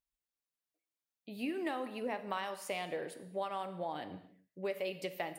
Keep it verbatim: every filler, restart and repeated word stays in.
You know you have Miles Sanders one-on-one with a defense